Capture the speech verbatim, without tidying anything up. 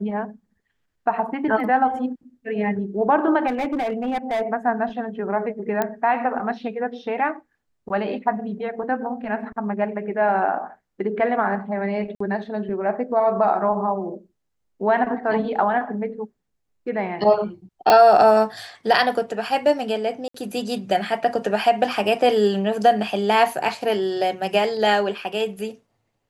فيها. فحسيت ان ده لطيف أكتر يعني. وبرده المجلات العلميه بتاعت مثلا ناشونال جيوغرافيك وكده، ساعات ببقى ماشيه كده في الشارع والاقي حد بيبيع كتب، ممكن اسحب مجله كده بتتكلم عن الحيوانات وناشونال جيوغرافيك واقعد بقى اقراها و... وانا في الطريق او انا في المترو كده يعني. اه اه اه لا، انا كنت بحب مجلات ميكي دي جدا، حتى كنت بحب الحاجات اللي بنفضل نحلها في اخر المجلة والحاجات دي.